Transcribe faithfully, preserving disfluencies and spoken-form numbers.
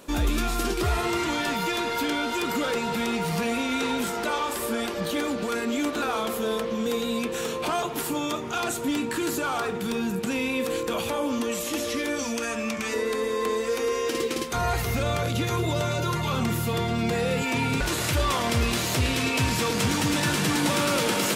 I used to come with you to the great big leaves, laugh at you when you laugh at me, hope for us because I believe the home was just you and me. I thought you were the one for me.